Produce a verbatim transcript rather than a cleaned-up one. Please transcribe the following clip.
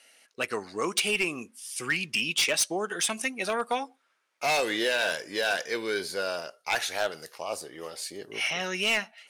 like a rotating three D chessboard or something, as I recall. Oh, yeah, yeah. It was, uh, I actually have it in the closet. You want to see it real quick? Hell yeah.